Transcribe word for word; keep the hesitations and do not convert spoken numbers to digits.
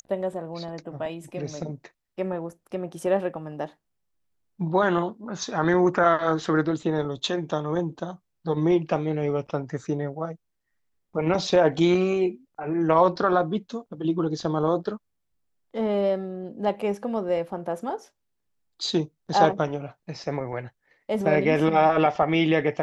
tengas alguna de tu país que me, Interesante. que me, gust- que me quisieras recomendar. Bueno, pues, a mí me gusta sobre todo el cine del ochenta, noventa, dos mil también hay bastante cine guay. Pues no sé, aquí Los Otros, ¿la has visto? La película que se llama Los Otros. Em, la que es como de fantasmas. Sí, esa es Ah, española, esa es muy buena. es La de que es buenísima. la, la familia que está